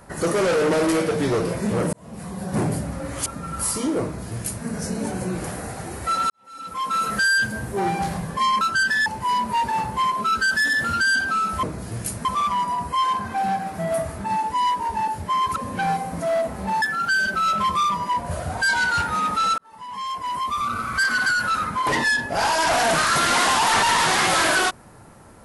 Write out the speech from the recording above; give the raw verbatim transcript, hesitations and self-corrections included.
Tócalo, hermano, yo te pido. ¿Sí o no? Sí, sí.